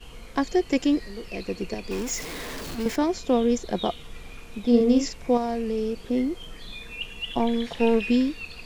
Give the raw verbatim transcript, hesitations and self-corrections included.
after taking a look at the database, we found stories about Denise Phua Lay Peng, Ong Koh Bee,